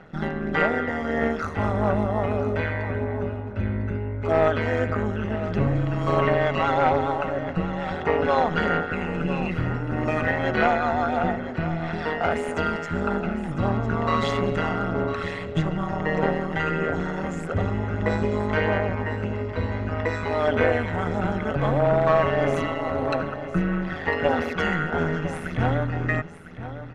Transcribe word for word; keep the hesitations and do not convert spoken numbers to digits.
گل خواب گل گلدون من ماه بیرون من از تو تنها شدم چو ماهی از آب حال هر آرزو رفته از